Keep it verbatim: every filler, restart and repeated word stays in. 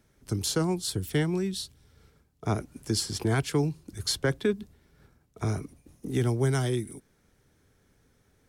themselves, their families. Uh, this is natural, expected. Uh, you know, when I